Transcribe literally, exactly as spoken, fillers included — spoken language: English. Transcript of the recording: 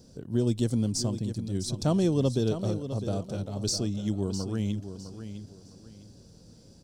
really giving them something really giving to do. So tell me a little bit, so uh, a little about, bit about that. Obviously, about you were a Marine. You were a Marine.